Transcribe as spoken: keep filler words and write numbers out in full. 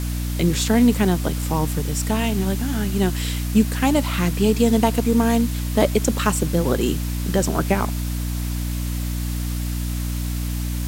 and you're starting to kind of like fall for this guy, and you're like, oh, you know, you kind of had the idea in the back of your mind that it's a possibility it doesn't work out.